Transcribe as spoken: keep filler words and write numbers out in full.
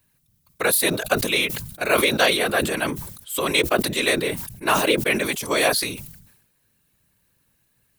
ਪ੍ਰਸਿੱਧ ਐਥਲੀਟ ਰਵੀ ਦਾਹੀਆ ਦਾ ਜਨਮ ਸੋਨੀਪਤ ਜ਼ਿਲ੍ਹੇ ਦੇ ਨਾਹਰੀ ਪਿੰਡ ਵਿੱਚ ਹੋਇਆ ਸੀ।